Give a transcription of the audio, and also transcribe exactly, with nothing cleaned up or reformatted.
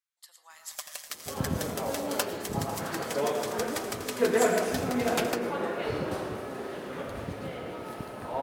to the wise man.